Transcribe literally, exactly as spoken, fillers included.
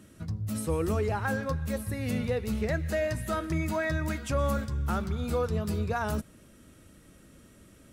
Solo hay algo que sigue vigente, es tu amigo el Huichol, amigo de amigas.